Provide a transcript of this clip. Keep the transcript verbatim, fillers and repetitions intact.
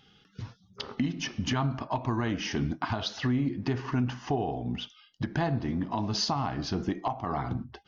Each jump operation has three different forms, depending on the size of the operand.